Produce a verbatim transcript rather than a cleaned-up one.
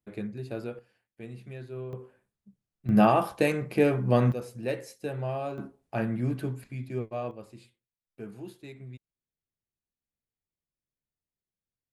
Eigentlich, also, wenn ich mir so nachdenke, wann das letzte Mal ein YouTube-Video war, was ich bewusst irgendwie